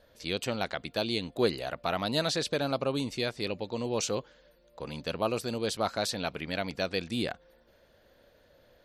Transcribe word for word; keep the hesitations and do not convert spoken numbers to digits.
dieciocho en la capital y en Cuéllar. Para mañana se espera en la provincia cielo poco nuboso, con intervalos de nubes bajas en la primera mitad del día.